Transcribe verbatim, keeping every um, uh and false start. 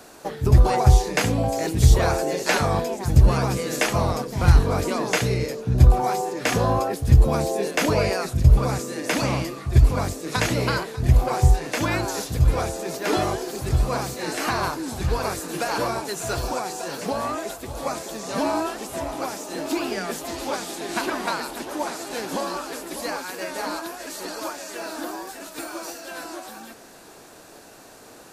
The question and the shout is out for what it's all about. Yo, the question is the question where, the question when, the question here, the question which, the question y'all, the question how, the question about. It's a question. What? It's the question y'all. It's the question here. It's the question how. It's the question. What? It's the shout it out. It's the question.